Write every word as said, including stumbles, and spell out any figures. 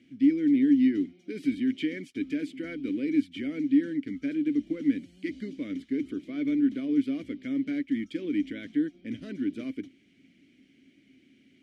dealer near you. This is your chance to test drive the latest John Deere and competitive equipment. Get coupons good for five hundred dollars off a compactor utility tractor and hundreds off a